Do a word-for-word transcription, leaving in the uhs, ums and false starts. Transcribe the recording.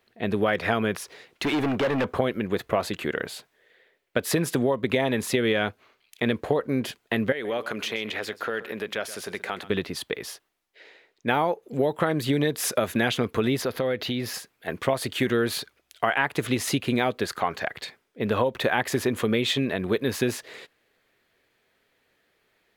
and the White Helmets to even get an appointment with prosecutors. But since the war began in Syria, an important and very welcome change has occurred in the justice and accountability space. Now, war crimes units of national police authorities and prosecutors are actively seeking out this contact in the hope to access information and witnesses